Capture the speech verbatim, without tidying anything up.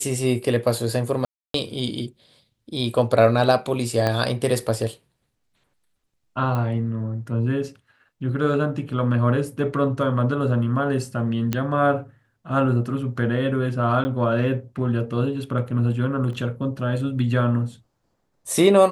sí, sí, que le pasó esa información y, y, y compraron a la policía interespacial. Ay, no, entonces yo creo, Santi, que lo mejor es de pronto, además de los animales, también llamar a los otros superhéroes, a algo, a Deadpool y a todos ellos para que nos ayuden a luchar contra esos villanos. Sí, no,